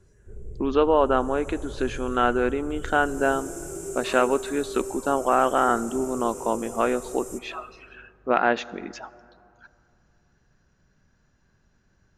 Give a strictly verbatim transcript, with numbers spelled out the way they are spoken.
روزا با آدمایی که دوستشون نداری میخندم و شبا توی سکوتم غرق اندوه و ناکامی‌های خود میشم و اشک میریزم.